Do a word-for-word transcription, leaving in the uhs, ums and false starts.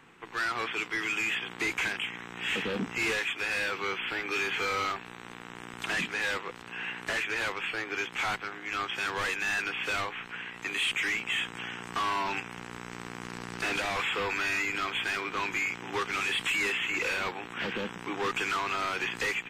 A ground hoster to be released is Big Country. Okay. He actually have a single that's uh actually have a, actually have a single that's popping, you know what I'm saying, right now in the South, in the streets. Um and also, man, you know what I'm saying, we're gonna be working on this T S C album. Okay. We're working on uh this X